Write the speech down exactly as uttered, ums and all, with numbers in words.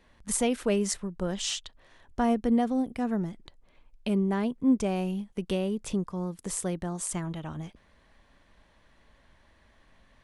The Safeways were bushed by a benevolent government, and night and day the gay tinkle of the sleigh bells sounded on it.